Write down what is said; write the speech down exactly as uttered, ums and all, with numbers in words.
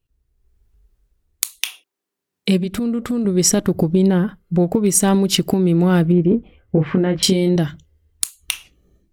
Ebitundutundu bisatu ku bina bw'okubisaamu kikumi mu abiri ofuna kyenda.